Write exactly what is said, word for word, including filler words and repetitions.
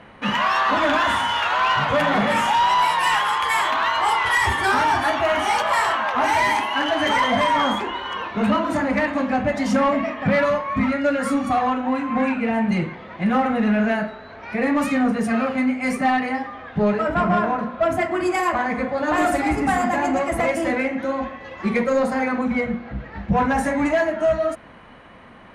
¿Cómo más? Bueno, venga, otra, otra, dos, antes, antes, antes de que dejemos, nos vamos a dejar con Campeche Show, pero pidiéndoles un favor muy, muy grande, enorme de verdad. Queremos que nos desalojen esta área, por, por, favor, por favor, por seguridad, para que podamos para seguir disfrutando de este aquí. evento y que todo salga muy bien. Por la seguridad de todos.